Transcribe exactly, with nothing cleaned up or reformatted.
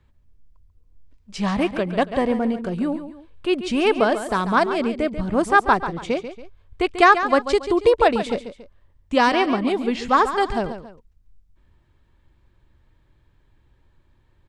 જ્યારે કંડક્ટરે મને કહ્યું કે જે બસ સામાન્ય રીતે ભરોસાપાત્ર છે તે ક્યાંક વચ્ચે તૂટી પડી છે, ત્યારે મને વિશ્વાસ ન થયો.